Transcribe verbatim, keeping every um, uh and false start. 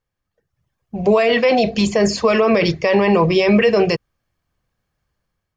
Vuelven y pisan suelo americano en noviembre, donde